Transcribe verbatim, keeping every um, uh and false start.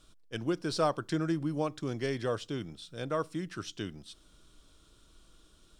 And with this opportunity, we want to engage our students and our future students.